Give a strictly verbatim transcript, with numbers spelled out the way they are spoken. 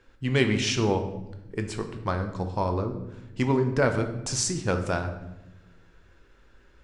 You may be sure, interrupted my Uncle Harlow, he will endeavour to see her there.